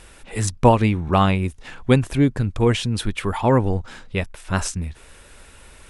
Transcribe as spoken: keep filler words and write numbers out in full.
His body writhed, went through contortions which were horrible yet fascinating.